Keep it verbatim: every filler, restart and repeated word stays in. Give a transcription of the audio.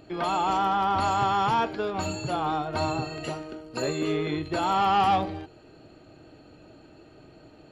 વાત અંતારા લઈ જાઓ